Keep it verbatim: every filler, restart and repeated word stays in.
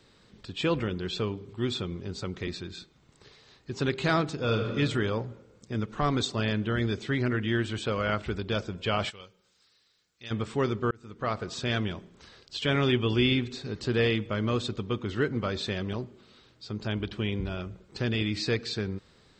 to children. They're so gruesome in some cases. It's an account of Israel in the Promised Land during the three hundred years or so after the death of Joshua and before the birth of the prophet Samuel. It's generally believed uh, today by most that the book was written by Samuel, sometime between uh, ten eighty-six and